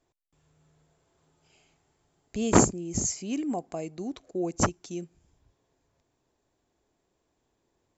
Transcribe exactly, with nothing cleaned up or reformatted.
песни из фильма пойдут котики